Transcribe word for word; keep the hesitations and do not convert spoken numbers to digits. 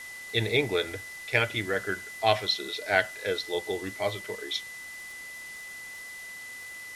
In England, county record offices act as local repositories.